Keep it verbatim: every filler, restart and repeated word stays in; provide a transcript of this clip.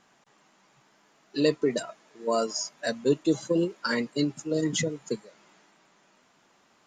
Lepida was a beautiful and influential figure.